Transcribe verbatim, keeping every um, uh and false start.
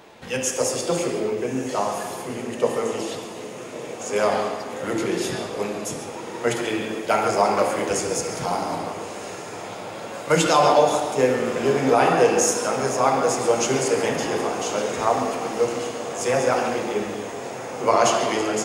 Jetzt, dass ich doch hier oben bin, da fühle ich mich doch wirklich sehr glücklich und möchte Ihnen Danke sagen dafür, dass Sie das getan haben. Ich möchte aber auch dem Living Line Dance Danke sagen, dass Sie so ein schönes Event hier veranstaltet haben. Ich bin wirklich sehr, sehr angenehm überrascht gewesen, als